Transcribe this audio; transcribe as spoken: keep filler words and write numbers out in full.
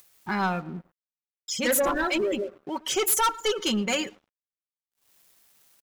Um, kids stop thinking. Well, kids stop thinking. They